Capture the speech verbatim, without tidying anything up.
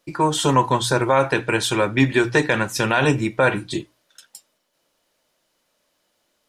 sono conservate presso la Biblioteca Nazionale di Parigi.